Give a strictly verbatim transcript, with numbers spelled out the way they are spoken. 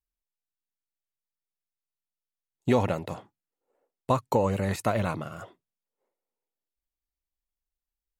Johdanto. Pakko-oireista elämää.